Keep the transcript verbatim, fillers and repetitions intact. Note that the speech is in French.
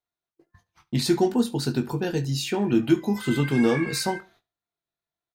Il se compose pour cette première édition de deux courses autonomes sans